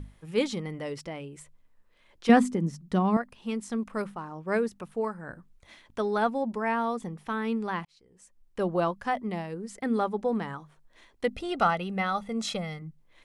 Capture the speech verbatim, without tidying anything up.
vision in those days. Justin's dark, handsome profile rose before her. The level brows and fine lashes, the well-cut nose and lovable mouth, the Peabody mouth and chin.